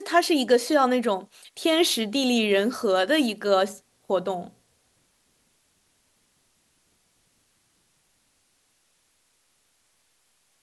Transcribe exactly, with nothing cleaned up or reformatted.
它是一个需要那种天时地利人和的一个活动。